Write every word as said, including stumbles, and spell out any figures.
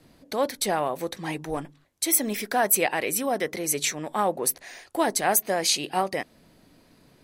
Tot ce au avut mai bun. Ce semnificație are ziua de treizeci și unu august? Cu aceasta și alte